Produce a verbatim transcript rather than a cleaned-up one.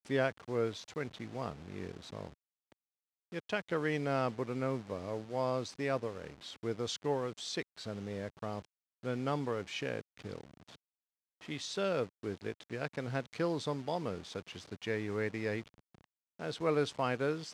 Fiak was twenty-one years old. Yekaterina Budanova was the other ace, with a score of six enemy aircraft and a number of shared kills. She served with Litviak and had kills on bombers such as the Ju eighty-eight, as well as fighters,